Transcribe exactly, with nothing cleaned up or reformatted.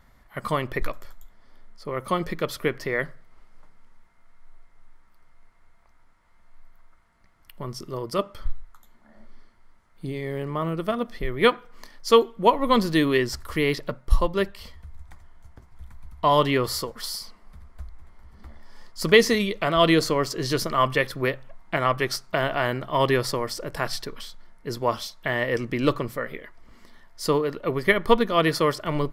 our coin pickup. So our coin pickup script here, once it loads up here in MonoDevelop, here we go. So what we're going to do is create a public audio source. So basically an audio source is just an object with an object, uh, an audio source attached to it is what uh, it'll be looking for here. So it, we'll create a public audio source and we'll